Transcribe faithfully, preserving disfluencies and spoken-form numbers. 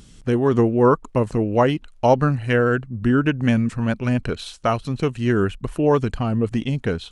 They were the work of the white, auburn-haired, bearded men from Atlantis, thousands of years before the time of the Incas.